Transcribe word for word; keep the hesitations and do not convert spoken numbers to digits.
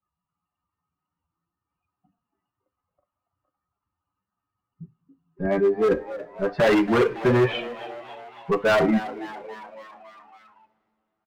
That is it. That's how you whip finish without you